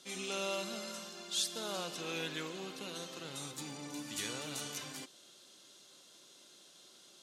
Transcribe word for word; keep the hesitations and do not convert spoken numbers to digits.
Κυλά στα τελειώτα τραγούδια